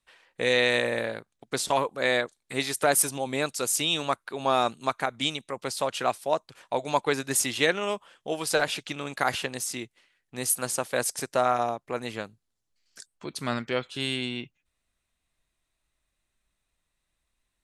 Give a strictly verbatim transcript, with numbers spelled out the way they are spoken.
é, o pessoal é, registrar esses momentos assim, uma, uma, uma cabine para o pessoal tirar foto, alguma coisa desse gênero, ou você acha que não encaixa nesse, nesse, nessa festa que você está planejando? Putz, mano, pior que